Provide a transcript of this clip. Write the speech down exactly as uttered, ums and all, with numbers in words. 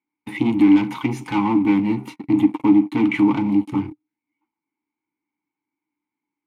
Fille de l'actrice Carol Burnett et du producteur Joe Hamilton.